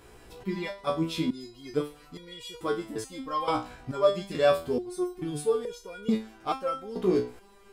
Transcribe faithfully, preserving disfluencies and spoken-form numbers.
Обучение гидов, имеющих водительские права на водителей автобусов, при условии, что они отработают